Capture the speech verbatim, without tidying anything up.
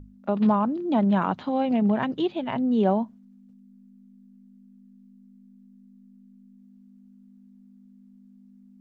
Ờ, món nhỏ nhỏ thôi, mày muốn ăn ít hay là ăn nhiều?